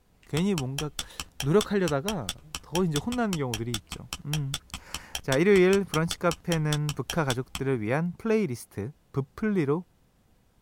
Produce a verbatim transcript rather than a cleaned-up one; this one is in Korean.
괜히 뭔가 노력하려다가 더 이제 혼나는 경우들이 있죠. 음. 자, 일요일 브런치 카페는 북카 가족들을 위한 플레이리스트 부플리로